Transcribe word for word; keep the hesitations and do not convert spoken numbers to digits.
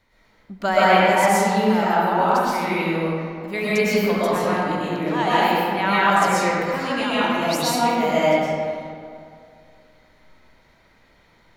But as you have walked through a very difficult time in your life, now as you're coming out on the other side of it,